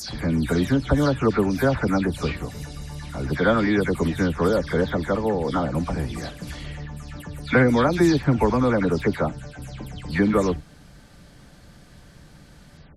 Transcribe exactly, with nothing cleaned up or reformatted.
En Televisión Española se lo pregunté a Fernández Toso, al veterano líder de comisiones obreras que deja el cargo, nada, en un par de días. Rememorando y desempolvando la hemeroteca, yendo a los